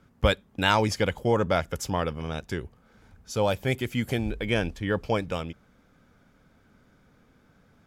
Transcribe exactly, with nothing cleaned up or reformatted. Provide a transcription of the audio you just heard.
But now he's got a quarterback that's smarter than that too. So I think if you can, again, to your point, Don,